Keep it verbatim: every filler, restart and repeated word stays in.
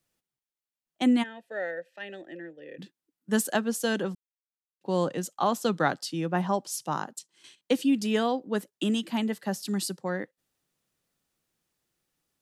And now for our final interlude. This episode of Equal is also brought to you by HelpSpot. If you deal with any kind of customer support,